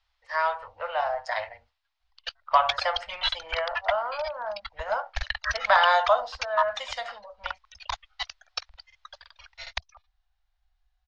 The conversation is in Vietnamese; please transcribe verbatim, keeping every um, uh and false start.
thao chủ yếu là chạy này. Còn xem phim thì ờ nữa. Thế bà có thích xem phim một mình?